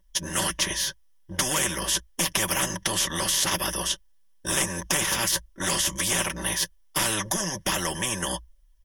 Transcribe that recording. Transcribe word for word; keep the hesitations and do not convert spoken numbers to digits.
noches, duelos y quebrantos los sábados, lentejas los viernes, algún palomino